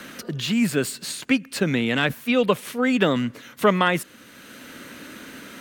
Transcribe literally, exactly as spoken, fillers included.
Jesus speak to me and I feel the freedom from my